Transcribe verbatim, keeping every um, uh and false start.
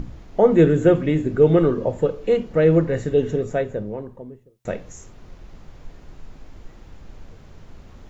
On the reserve list, the government will offer eight private residential sites and one commercial sites.